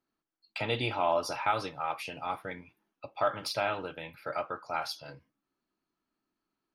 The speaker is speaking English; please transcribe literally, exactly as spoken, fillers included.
Kennedy Hall is a housing option offering apartment-style living for upperclassmen.